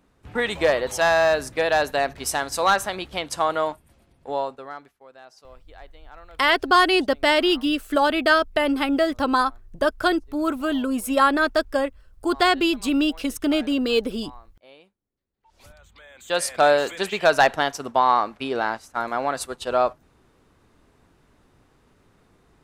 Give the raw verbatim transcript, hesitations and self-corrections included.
pretty good. It's as good as the M P seven. So last time he came tonal, well, the round before that, so he, I think, I don't know. ऐतबारें दपैह्री गी Florida panhandle थमां दक्खन पूर्व Louisiana तक्कर कुतै भी Jimmy खिसकने दी मेद ही. Just cause, just because I planted the bomb B last time, I want to switch it up.